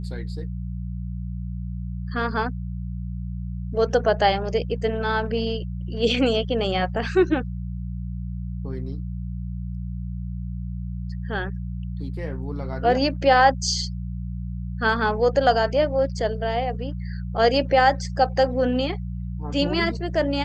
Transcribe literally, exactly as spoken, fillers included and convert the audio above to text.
Side से। हाँ हाँ, वो तो पता है मुझे, इतना भी ये नहीं है कि नहीं आता। कोई नहीं। हाँ। ठीक है, वो लगा और दिया। ये प्याज, हाँ हाँ वो तो लगा दिया, वो चल रहा है अभी। और ये प्याज कब तक भूननी है? हाँ धीमी थोड़ी सी। आंच में करनी है?